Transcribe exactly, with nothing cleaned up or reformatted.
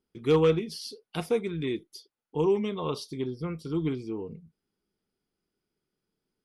Deg awal-is, a tagellidt, ur umineɣ s tegleddunt d ugeldun.